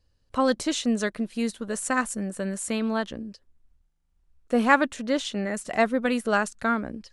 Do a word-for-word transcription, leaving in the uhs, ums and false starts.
Politicians are confused with assassins in the same legend. They have a tradition as to everybody's last garment.